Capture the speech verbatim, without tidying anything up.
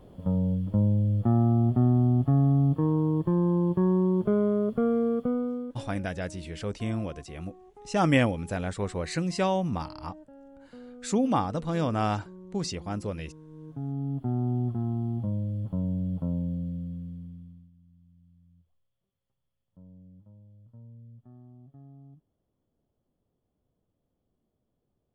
欢迎大家继续收听我的节目。下面我们再来说说生肖马。属马的朋友呢，不喜欢做那